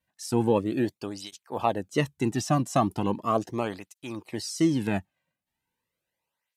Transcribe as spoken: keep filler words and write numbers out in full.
så var vi ute och gick och hade ett jätteintressant samtal om allt möjligt, inklusive